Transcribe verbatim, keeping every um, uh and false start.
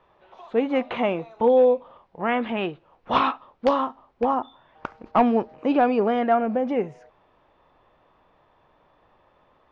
So he just came full rampage. Wah, wah, wah. I'm, he got me laying down on the benches.